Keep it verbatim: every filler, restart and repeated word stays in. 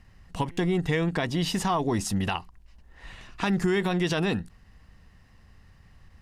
법적인 대응까지 시사하고 있습니다. 한 교회 관계자는